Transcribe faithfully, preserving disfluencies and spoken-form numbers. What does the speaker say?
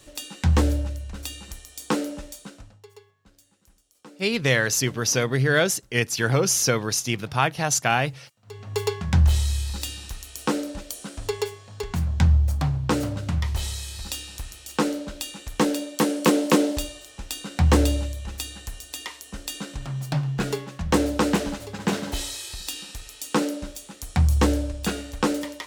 Hey there, super sober heroes. It's your host, Sober Steve, the podcast guy.